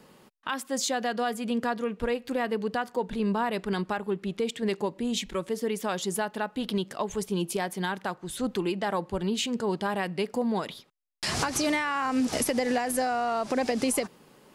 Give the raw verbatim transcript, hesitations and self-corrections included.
Astăzi, cea de-a doua zi din cadrul proiectului a debutat cu o plimbare până în Parcul Pitești, unde copiii și profesorii s-au așezat la picnic. Au fost inițiați în arta cusutului, dar au pornit și în căutarea de comori. Acțiunea se derulează până pe întâi septembrie.